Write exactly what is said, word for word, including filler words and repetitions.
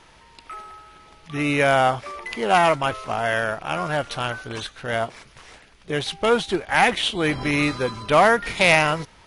The, uh, get out of my fire. I don't have time for this crap. They're supposed to actually be the dark hands